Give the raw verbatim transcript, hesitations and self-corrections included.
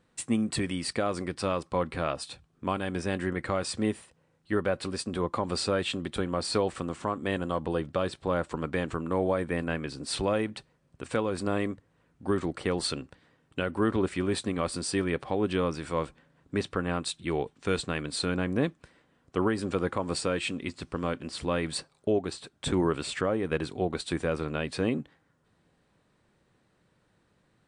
Listening to the Scars and Guitars podcast. My name is Andrew Mackay-Smith. You're about to listen to a conversation between myself and the frontman and I believe bass player from a band from Norway. Their name is Enslaved. The fellow's name, Grutle Kjeldsen. Now, Grutle, if you're listening, I sincerely apologise if I've mispronounced your first name and surname there. The reason for the conversation is to promote Enslaved's August tour of Australia, that is August two thousand eighteen.